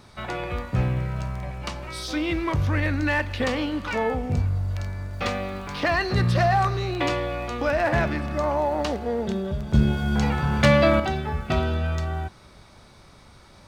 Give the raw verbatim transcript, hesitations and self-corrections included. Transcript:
Seen my friend that came cold. Can you tell me where have you gone?